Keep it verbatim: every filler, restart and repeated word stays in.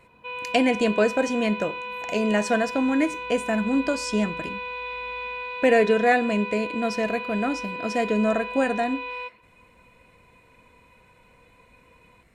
en el tiempo de esparcimiento, en las zonas comunes, están juntos siempre, pero ellos realmente no se reconocen, o sea, ellos no recuerdan